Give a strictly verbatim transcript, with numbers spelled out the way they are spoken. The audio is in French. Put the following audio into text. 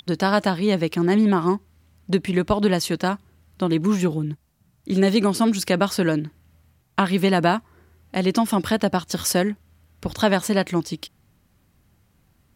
de Taratari avec un ami marin, depuis le port de La Ciotat, dans les Bouches-du-Rhône. Ils naviguent ensemble jusqu'à Barcelone. Arrivée là-bas, elle est enfin prête à partir seule pour traverser l'Atlantique.